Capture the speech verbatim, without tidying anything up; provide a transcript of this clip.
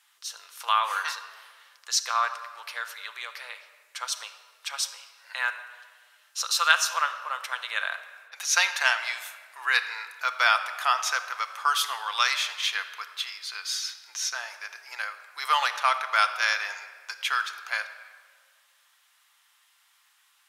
and flowers, and this God will care for you. You'll be okay. Trust me. Trust me. And so, so that's what I'm what I'm trying to get at. At the same time, you've written about the concept of a personal relationship with Jesus, and saying that, you know, we've only talked about that in the church of the past